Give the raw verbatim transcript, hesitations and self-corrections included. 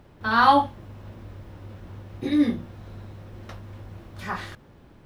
เอา ค่ะ